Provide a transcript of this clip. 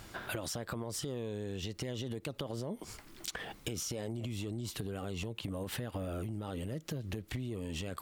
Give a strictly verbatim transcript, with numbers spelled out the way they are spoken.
Alors ça a commencé, euh, j'étais âgé de quatorze ans et c'est un illusionniste de la région qui m'a offert euh, une marionnette. Depuis, euh, j'ai accroché